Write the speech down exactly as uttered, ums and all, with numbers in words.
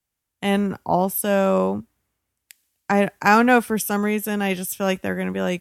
And also, I I don't know, for some reason, I just feel like they're going to be like,